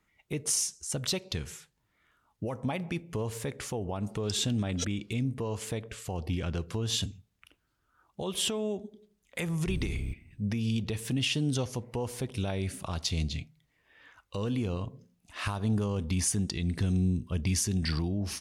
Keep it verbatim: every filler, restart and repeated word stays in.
It's subjective. What might be perfect for one person might be imperfect for the other person. Also, every day, the definitions of a perfect life are changing. Earlier, having a decent income, a decent roof